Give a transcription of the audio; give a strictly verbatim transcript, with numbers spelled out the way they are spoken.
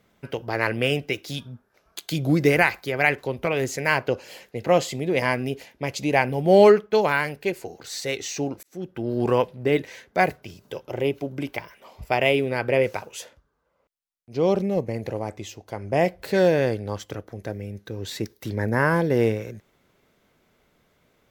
banalmente chi, chi guiderà, chi avrà il controllo del Senato nei prossimi due anni, ma ci diranno molto anche forse sul futuro del Partito Repubblicano. Farei una breve pausa. Buongiorno, ben trovati su Comeback, il nostro appuntamento settimanale